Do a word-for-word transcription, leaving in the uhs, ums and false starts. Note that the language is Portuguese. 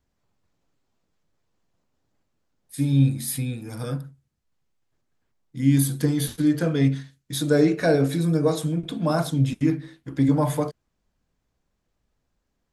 Sim, sim, aham. Isso, tem isso daí também. Isso daí, cara, eu fiz um negócio muito massa um dia. Eu peguei uma foto